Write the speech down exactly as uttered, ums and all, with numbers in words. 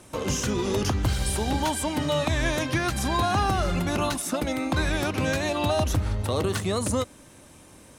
Suldusunda yigitler bir ölsem indirirler tarix yazı